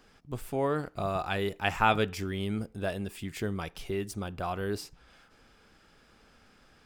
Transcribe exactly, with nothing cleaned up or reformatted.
before. Uh, I, I have a dream that in the future, my kids, my daughters,